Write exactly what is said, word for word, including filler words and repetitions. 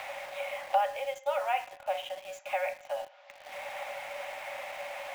But it is not right to question his character.